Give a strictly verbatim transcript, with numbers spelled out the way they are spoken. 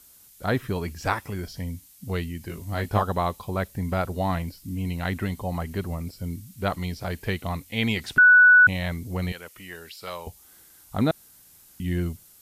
I feel exactly the same way you do. I talk about collecting bad wines, meaning I drink all my good ones, and that means I take on any experience and when it appears. So I'm not you